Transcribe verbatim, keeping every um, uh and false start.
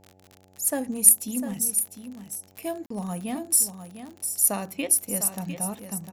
Совместимость. Compliance. Соответствие стандартам.